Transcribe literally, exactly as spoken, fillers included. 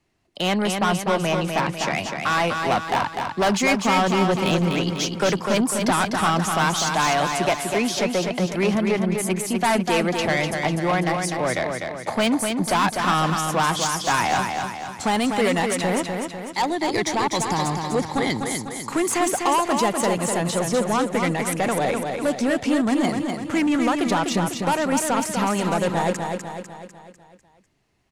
And responsible, and responsible manufacturing. manufacturing. I, I love that. that. Luxury, Luxury quality within reach. Go to quince dot com slash style to get free shipping and three hundred sixty-five day returns on your next order. quince dot com slash style. Planning for your next trip? Elevate your travel style with Quince. Quince has all the jet-setting essentials you'll want for your next getaway, like European linen, premium luggage options, buttery soft Italian leather bags,